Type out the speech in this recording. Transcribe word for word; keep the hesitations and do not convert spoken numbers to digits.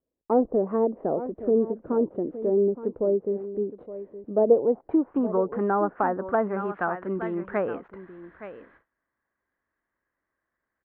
Arthur had felt a twinge of conscience during Mister Poyser's speech, but it was too feeble to nullify the pleasure he felt in being praised.